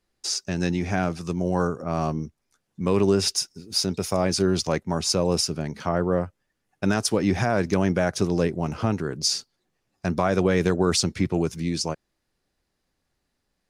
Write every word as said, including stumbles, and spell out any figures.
and then you have the more um, modalist sympathizers like Marcellus of Ancyra. And that's what you had going back to the late one hundreds. And by the way, there were some people with views like